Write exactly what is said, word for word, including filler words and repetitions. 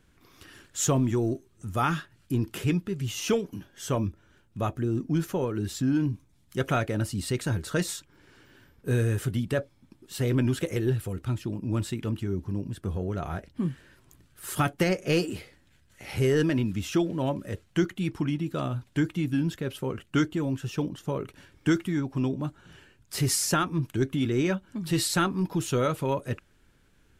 som jo var en kæmpe vision, som var blevet udfoldet siden, jeg plejer gerne at sige seksoghalvtreds, øh, fordi der sagde man, nu skal alle have folkepension, uanset om de har økonomisk behov eller ej. Hmm. Fra da af havde man en vision om, at dygtige politikere, dygtige videnskabsfolk, dygtige organisationsfolk, dygtige økonomer, til sammen, dygtige læger, hmm. til sammen kunne sørge for, at